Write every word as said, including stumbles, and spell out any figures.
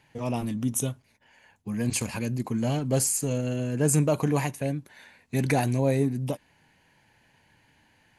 ولا عن البيتزا والرانش والحاجات دي كلها. بس آه، لازم بقى كل واحد فاهم يرجع ان هو يبدأ